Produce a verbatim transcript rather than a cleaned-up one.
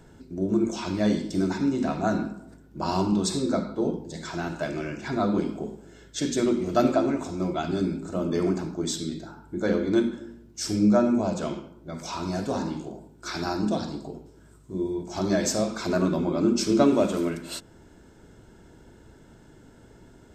몸은 광야에 있기는 합니다만 마음도 생각도 이제 가나안 땅을 향하고 있고 실제로 요단강을 건너가는 그런 내용을 담고 있습니다. 그러니까 여기는 중간 과정, 그러니까 광야도 아니고 가나안도 아니고 그 광야에서 가나안으로 넘어가는 중간 과정을